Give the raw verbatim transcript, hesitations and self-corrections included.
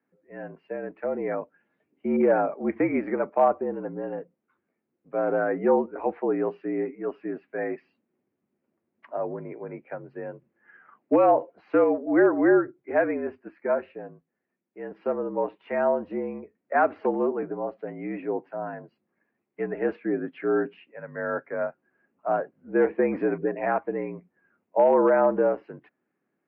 in San Antonio. He, uh, we think he's going to pop in in a minute, but uh, you'll hopefully you'll see you'll see his face uh, when he when he comes in. Well, so we're we're having this discussion in some of the most challenging, absolutely the most unusual times in the history of the church in America. Uh, there are things that have been happening all around us and